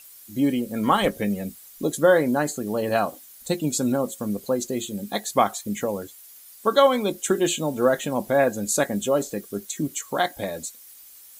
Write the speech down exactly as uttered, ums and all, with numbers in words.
Beauty, in my opinion, looks very nicely laid out, taking some notes from the PlayStation and Xbox controllers, forgoing the traditional directional pads and second joystick for two trackpads.